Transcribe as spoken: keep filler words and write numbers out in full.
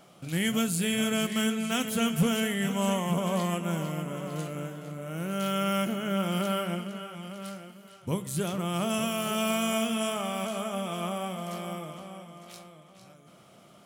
نی وزیر منت پیمانه بگذرم